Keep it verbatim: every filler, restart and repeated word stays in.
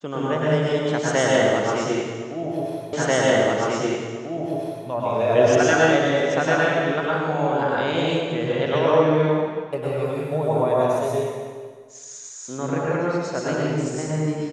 Su nombre es David Chazelle, algo así. Uf, Chazelle, algo así. Uf, no, ni idea. Él sale, él sale en películas como La Ley, que es El Obvio. El Obvio es muy buena, sí. No recuerdo si sale en Incendio.